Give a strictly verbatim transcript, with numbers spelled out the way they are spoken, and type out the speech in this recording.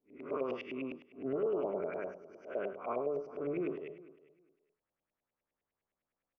because she knew us and I was commuting.